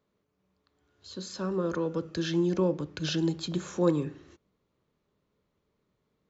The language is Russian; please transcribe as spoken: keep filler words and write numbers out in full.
все самое робот ты же не робот ты же на телефоне